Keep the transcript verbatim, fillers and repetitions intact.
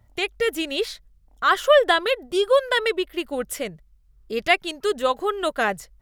প্রত্যেকটা জিনিস আসল দামের দ্বিগুণ দামে বিক্রি করছেন। এটা কিন্তু জঘন্য কাজ।